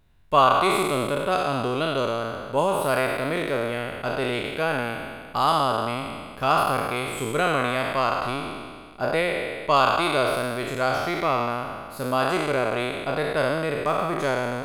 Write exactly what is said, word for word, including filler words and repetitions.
ਭਾਰਤੀ ਸੁਤੰਤਰਤਾ ਅੰਦੋਲਨ ਦੌਰਾਨ ਬਹੁਤ ਸਾਰੇ ਤਮਿਲ ਕਵੀਆਂ ਅਤੇ ਲੇਖਕਾਂ ਨੇ ਆਮ ਆਦਮੀ, ਖ਼ਾਸ ਕਰਕੇ ਸੁਬਰਾਮਣੀਆ ਭਾਰਤੀ ਅਤੇ ਭਾਰਤੀਦਾਸਨ ਵਿੱਚ ਰਾਸ਼ਟਰੀ ਭਾਵਨਾ, ਸਮਾਜਿਕ ਬਰਾਬਰੀ ਅਤੇ ਧਰਮ ਨਿਰਪੱਖ ਵਿਚਾਰਾਂ ਨੂੰ